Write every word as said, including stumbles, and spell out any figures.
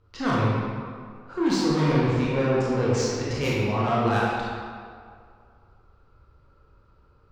Tell me, who is the woman with the old lace at the table on our left?